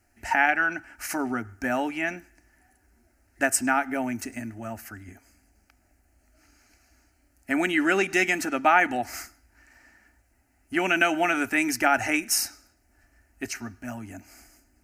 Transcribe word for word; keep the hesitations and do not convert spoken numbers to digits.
pattern for rebellion that's not going to end well for you. And when you really dig into the Bible, you want to know one of the things God hates? It's rebellion.